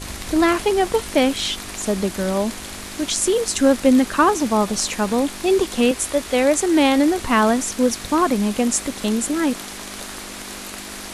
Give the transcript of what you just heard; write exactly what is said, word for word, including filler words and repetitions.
"The laughing of the fish," said the girl, "which seems to have been the cause of all this trouble, indicates that there is a man in the palace who is plotting against the king's life."